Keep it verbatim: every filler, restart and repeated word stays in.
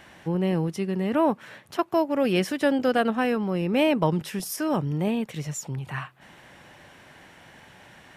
오늘 오지근해로 첫 곡으로 예수전도단 화요 모임의 멈출 수 없네 들으셨습니다.